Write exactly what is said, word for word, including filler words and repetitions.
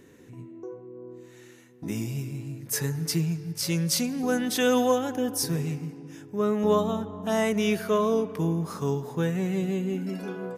你曾经轻轻吻着我的嘴，问我爱你后不后悔。